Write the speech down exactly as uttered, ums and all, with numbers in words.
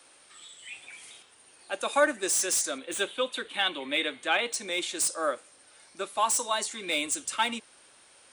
At the heart of this system is a filter candle made of diatomaceous earth, the fossilized remains of tiny